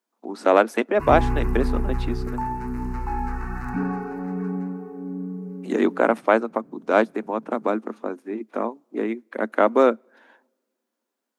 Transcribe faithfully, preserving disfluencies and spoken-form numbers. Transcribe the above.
O salário sempre é baixo, né? Impressionante isso, né? E aí o cara faz a faculdade, tem maior trabalho para fazer e tal. E aí acaba